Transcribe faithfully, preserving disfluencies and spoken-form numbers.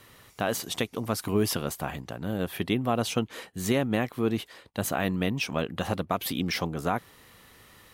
da ist, steckt irgendwas Größeres dahinter. Ne? Für den war das schon sehr merkwürdig, dass ein Mensch, weil das hatte Babsi ihm schon gesagt,